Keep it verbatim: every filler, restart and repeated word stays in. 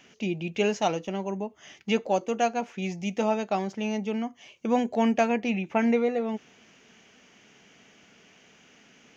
details আলোচনা করব যে কত টাকা ফিস দিতে হবে কাউন্সেলিংয়ের জন্য এবং কোন টাকাটি রিফান্ডেবল এবং